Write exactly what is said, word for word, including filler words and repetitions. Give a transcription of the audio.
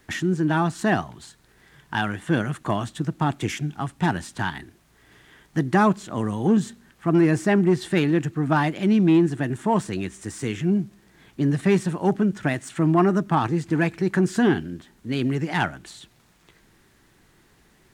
and ourselves. I refer, of course, to the partition of Palestine. The doubts arose from the Assembly's failure to provide any means of enforcing its decision in the face of open threats from one of the parties directly concerned, namely the Arabs.